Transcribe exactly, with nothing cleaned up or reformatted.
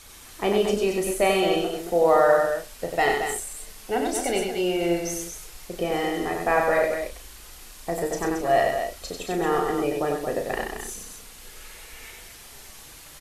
I need to do the same for the fence. And I'm just going to use, again, my fabric as a template to trim out and make one for the fence.